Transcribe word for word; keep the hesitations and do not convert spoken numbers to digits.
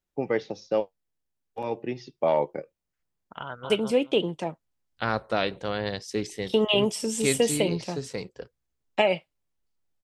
conversação é o principal, cara. Ah, não, duzentos e oitenta. Ah, tá. Então é seiscentos. quinhentos e sessenta. quinhentos e sessenta. É.